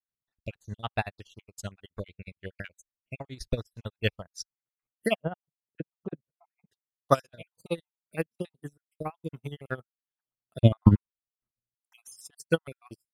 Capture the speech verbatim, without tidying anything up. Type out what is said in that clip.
but it's not bad to shoot at somebody breaking into your fence. How are you supposed to know the difference? Yeah, no, it's a good point. But I'd say, I'd say there's a problem here. Um, the system is